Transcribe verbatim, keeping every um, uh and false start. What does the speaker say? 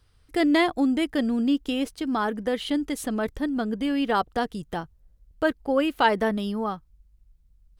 कन्नै उं'दे कनूनी केस च मार्गदर्शन ते समर्थन मंगदे होई राबता कीता पर कोई फायदा नेईं होआ।